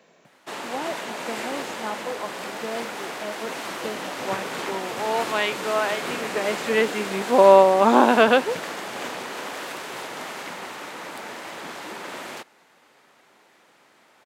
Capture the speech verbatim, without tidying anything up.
What is the most number of noodles you ever eaten at one go? Oh my god, I think we got experienced this before.